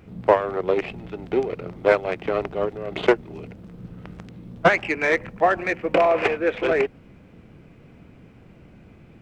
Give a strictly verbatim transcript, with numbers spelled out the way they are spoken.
foreign relations and do it. A man like John Gardner, I'm certain would. Thank you, Nick. Pardon me for bothering you this late.